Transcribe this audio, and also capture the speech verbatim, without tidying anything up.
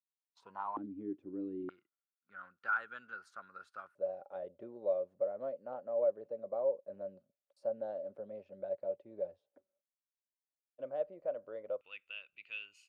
So now I'm here to really, you know, dive into some of the stuff that I do love, but I might not know everything about, and then send that information back out to you guys. And I'm happy you kind of bring it up like that, because